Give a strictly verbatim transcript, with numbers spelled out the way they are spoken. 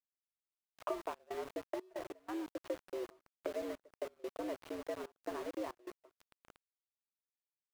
Comparve nel settembre dell'anno successivo e venne seppellito nel cimitero nazionale di Arlington.